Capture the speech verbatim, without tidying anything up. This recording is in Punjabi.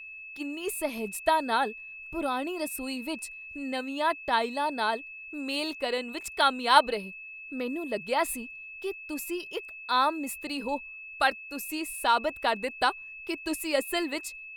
ਕਿੰਨੀ ਸਹਿਜਤਾ ਨਾਲ ਪੁਰਾਣੀ ਰਸੋਈ ਵਿੱਚ ਨਵੀਆਂ ਟਾਇਲਾਂ ਨਾਲ ਮੇਲ ਕਰਨ ਵਿੱਚ ਕਾਮਯਾਬ ਰਹੇ! ਮੈਨੂੰ ਲੱਗਿਆ ਸੀ ਕੀ ਤੁਸੀਂ ਇੱਕ ਆਮ ਮਿਸਤਰੀ ਹੋ, ਪਰ ਤੁਸੀਂ ਸਾਬਤ ਕਰ ਦਿੱਤਾ ਕੀ ਤੁਸੀਂ ਅਸਲ ਵਿੱਚ